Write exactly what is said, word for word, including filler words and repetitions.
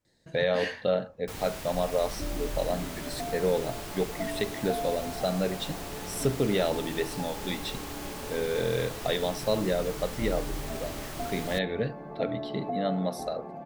veyahut da e, kalp damar rahatsızlığı falan gibi riskleri olan, yok yüksek kilosu olan insanlar için sıfır yağlı bir besin olduğu için e, hayvansal yağ ve katı yağ bulunduran kıymaya göre tabii ki inanılmaz sağlıklı.